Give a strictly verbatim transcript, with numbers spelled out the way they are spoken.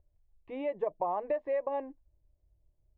ਕੀ ਇਹ ਜਾਪਾਨ ਦੇ ਸੇਬ ਹਨ?